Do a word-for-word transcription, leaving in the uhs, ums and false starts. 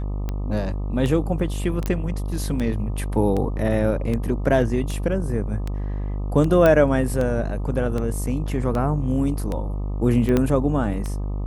É, mas jogo competitivo tem muito disso mesmo, tipo, é entre o prazer e o desprazer, né? Quando eu era mais, ah, quando eu era adolescente, eu jogava muito LoL. Hoje em dia eu não jogo mais.